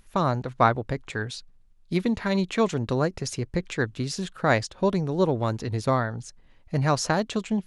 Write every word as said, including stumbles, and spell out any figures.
fond of Bible pictures. Even tiny children delight to see a picture of Jesus Christ holding the little ones in his arms, and how sad children